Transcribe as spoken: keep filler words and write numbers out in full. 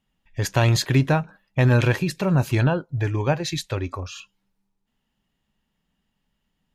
Está inscrita en el Registro Nacional de Lugares Históricos.